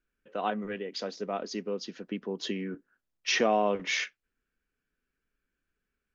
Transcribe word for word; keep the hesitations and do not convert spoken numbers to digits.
that I'm really excited about is the ability for people to charge